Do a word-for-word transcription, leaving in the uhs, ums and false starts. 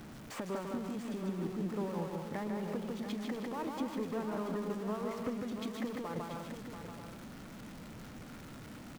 Согласно сведениям Пентагона, ранее политическая партия «Слуга народа» называлась политической партией.